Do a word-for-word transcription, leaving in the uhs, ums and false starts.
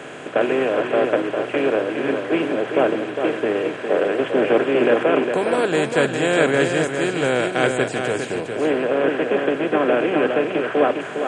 Comment les Tchadiens réagissent-ils à cette situation? Oui, ce qui se dit dans la rue, c'est qu'il faut